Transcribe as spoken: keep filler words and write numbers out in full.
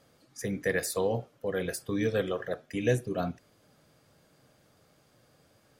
Se interesó por el estudio de los reptiles durante